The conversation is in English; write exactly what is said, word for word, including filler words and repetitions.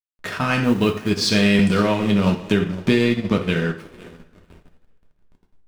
kind of look the same. They're all, you know, they're big, but they're